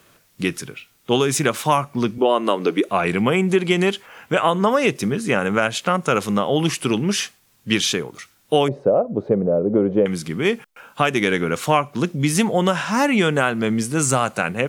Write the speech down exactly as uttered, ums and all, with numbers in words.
getirir. Dolayısıyla farklılık bu anlamda bir ayrıma indirgenir ve anlama yetimiz yani Verstand tarafından oluşturulmuş bir şey olur. Oysa bu seminerde göreceğimiz gibi Heidegger'e göre farklılık bizim ona her yönelmemizde zaten hep